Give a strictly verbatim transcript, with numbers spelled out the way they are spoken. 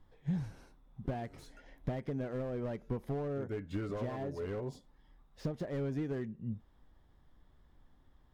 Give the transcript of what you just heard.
back back in the early, like before. Did they jizz on the whales? Sometimes it was either